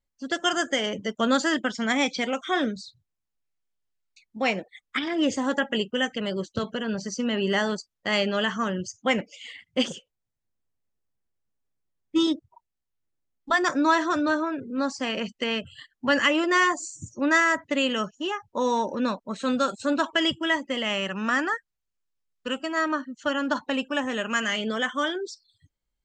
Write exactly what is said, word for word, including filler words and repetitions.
¿Tú te acuerdas de, de conoces el personaje de Sherlock Holmes? Bueno, ay, esa es otra película que me gustó, pero no sé si me vi la dos, la de Nola Holmes. Bueno, sí, bueno, no es, un- no es un, no sé, este, bueno, hay unas, una trilogía, o o no, o son dos, son dos películas de la hermana, creo que nada más fueron dos películas de la hermana, Enola Holmes,